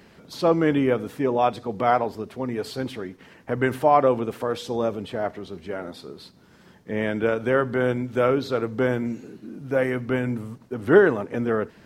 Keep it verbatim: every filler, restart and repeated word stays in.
So many of the theological battles of the twentieth century have been fought over the first eleven chapters of Genesis. And uh, there have been those that have been, they have been virulent in their